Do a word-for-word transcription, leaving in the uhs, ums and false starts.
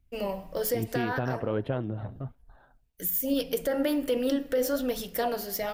O sea, Y sí, están está, aprovechando. sí, está en veinte mil pesos mexicanos, o sea,